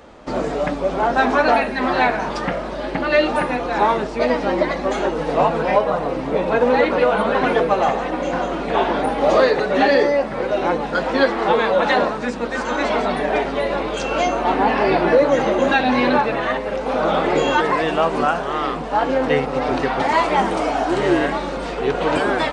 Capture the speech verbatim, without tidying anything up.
లోపల